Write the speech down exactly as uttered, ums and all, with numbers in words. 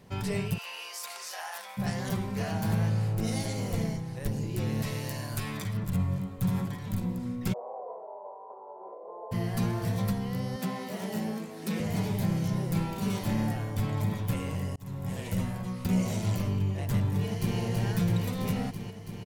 days, 'cause I found God. Yeah, yeah.